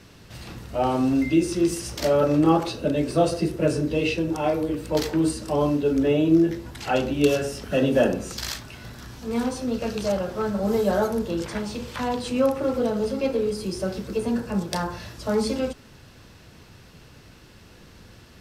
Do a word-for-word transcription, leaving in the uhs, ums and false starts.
Um, this is uh, not an exhaustive presentation. I will focus on the main ideas and events. 안녕하십니까 기자 여러분. 오늘 여러분께 이천십팔 주요 프로그램을 소개해드릴 수 있어 기쁘게 생각합니다. 전시를